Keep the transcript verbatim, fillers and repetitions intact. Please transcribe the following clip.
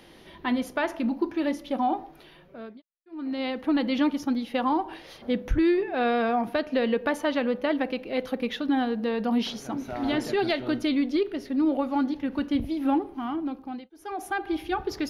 Un espace qui est beaucoup plus respirant. Euh, bien plus, on est, plus on a des gens qui sont différents et plus euh, en fait, le, le passage à l'hôtel va être quelque chose d'enrichissant. Bien sûr, il y a le côté ludique parce que nous, on revendique le côté vivant. Hein, donc, on est tout ça en simplifiant puisque